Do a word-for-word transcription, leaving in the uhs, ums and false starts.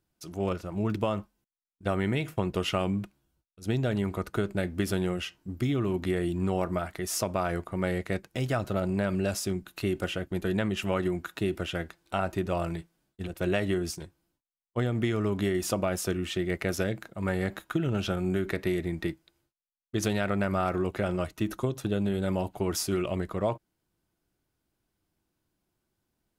volt a múltban, de ami még fontosabb, az mindannyiunkat kötnek bizonyos biológiai normák és szabályok, amelyeket egyáltalán nem leszünk képesek, mint hogy nem is vagyunk képesek áthidalni, illetve legyőzni. Olyan biológiai szabályszerűségek ezek, amelyek különösen a nőket érintik. Bizonyára nem árulok el nagy titkot, hogy a nő nem akkor szül, amikor ak